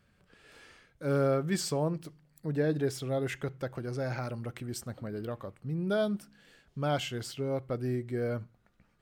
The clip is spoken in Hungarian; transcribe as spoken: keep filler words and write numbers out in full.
Viszont ugye egyrésztről erősködtek, hogy az E háromra kivisznek majd egy rakat mindent, másrésztről pedig